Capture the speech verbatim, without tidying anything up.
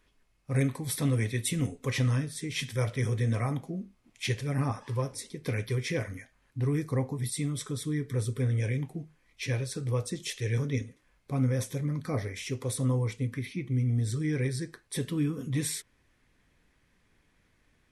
Ринку встановити ціну починається з четвертої години ранку четверга, двадцять третього червня. Другий крок офіційно скасує призупинення ринку через двадцять чотири години. Пан Вестермен каже, що постановочний підхід мінімізує ризик, цитую, «дис